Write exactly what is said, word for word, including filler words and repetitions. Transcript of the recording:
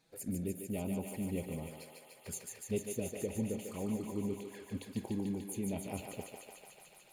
in den letzten Jahren noch viel mehr gemacht. Das Netzwerk der hundert Frauen gegründet und die Kolumne zehn nach acht hat